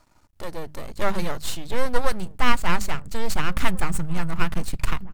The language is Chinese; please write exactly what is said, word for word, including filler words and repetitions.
对对对，就很有趣。就是如果你大家想要想，就是想要看长什么样的话，可以去看。